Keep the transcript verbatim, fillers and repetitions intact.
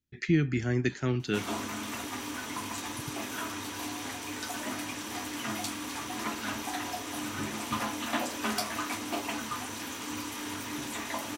appear behind the counter.